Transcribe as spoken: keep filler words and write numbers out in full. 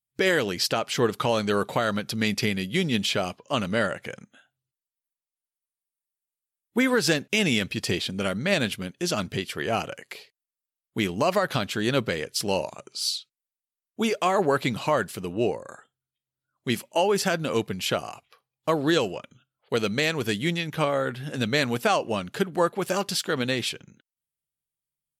barely stopped short of calling their requirement to maintain a union shop un-American. We resent any imputation that our management is unpatriotic. We love our country and obey its laws. We are working hard for the war. We've always had an open shop, a real one, where the man with a union card and the man without one could work without discrimination.